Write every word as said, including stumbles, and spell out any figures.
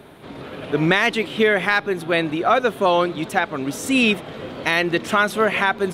The magic here happens when the other phone, you tap on receive, and the transfer happens